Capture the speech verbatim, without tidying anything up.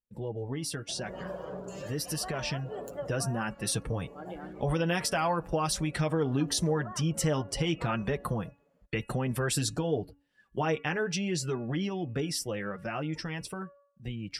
global research sector. This discussion does not disappoint. Over the next hour plus, we cover Luke's more detailed take on Bitcoin, Bitcoin versus gold, why energy is the real base layer of value transfer, the